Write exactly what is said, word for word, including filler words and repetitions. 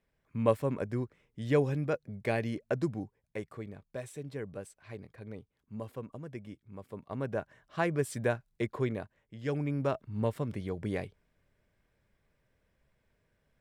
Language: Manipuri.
ꯃꯐꯝ ꯑꯗꯨ ꯌꯧꯍꯟꯕ ꯒꯥꯔꯤ ꯑꯗꯨꯕꯨ ꯑꯩꯈꯣꯏꯅ ꯄꯦꯁꯦꯟꯖꯔ ꯕꯁ ꯍꯥꯏꯅ ꯈꯪꯅꯩ꯫ ꯃꯐꯝ ꯑꯃꯗꯒꯤ ꯃꯐꯝ ꯑꯃꯗ ꯍꯥꯏꯕꯁꯤꯗ ꯑꯩꯈꯣꯏꯅ ꯌꯧꯅꯤꯡꯕ ꯃꯐꯝꯗ ꯌꯧꯕ ꯌꯥꯏ꯫